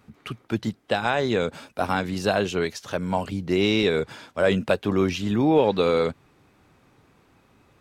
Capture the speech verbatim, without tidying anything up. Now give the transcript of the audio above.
toute petite taille, euh, par un visage extrêmement ridé, euh, voilà, une pathologie lourde. Euh.